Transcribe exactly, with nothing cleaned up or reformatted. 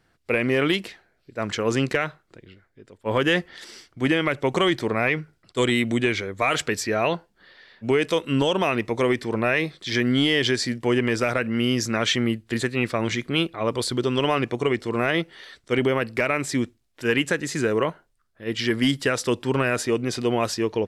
Premier League, je tam Chelseanka, takže je to v pohode. Budeme mať pokrový turnaj, ktorý bude, že VAR špeciál. Bude to normálny pokrový turnaj, čiže nie, že si pôjdeme zahrať my s našimi tridsiatimi fanúšikmi, ale proste bude to normálny pokrový turnaj, ktorý bude mať garanciu tridsať tisíc eur. Hej, čiže víťaz toho turnaja si odniesie domov asi okolo